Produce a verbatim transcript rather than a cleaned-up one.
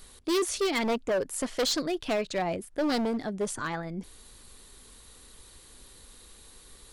These few anecdotes sufficiently characterize the women of this island.